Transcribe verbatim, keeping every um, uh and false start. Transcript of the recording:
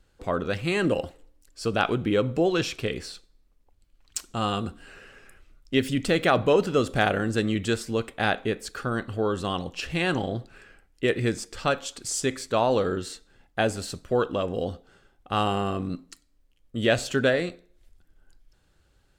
part of the handle. So that would be a bullish case. Um, if you take out both of those patterns and you just look at its current horizontal channel, it has touched six dollars as a support level um, yesterday,